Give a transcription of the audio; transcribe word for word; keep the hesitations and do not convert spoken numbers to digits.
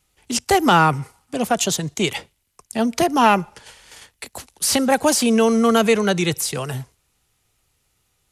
Il tema, ve lo faccio sentire, è un tema che sembra quasi non, non avere una direzione.